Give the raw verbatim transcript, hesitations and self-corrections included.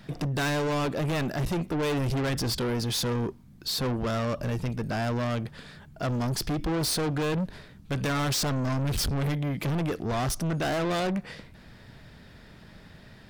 The dialogue, again, I think the way that he writes his stories are so so well, and I think the dialogue amongst people is so good, but there are some moments where you kind of get lost in the dialogue.